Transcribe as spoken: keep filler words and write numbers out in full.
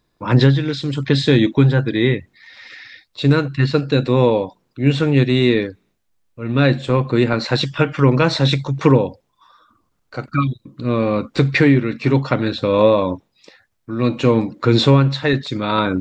많이 저질렀으면 좋겠어요, 유권자들이. 지난 대선 때도 윤석열이 얼마였죠? 거의 한 사십팔 퍼센트인가 사십구 퍼센트 가까운 어, 득표율을 기록하면서 물론 좀 근소한 차였지만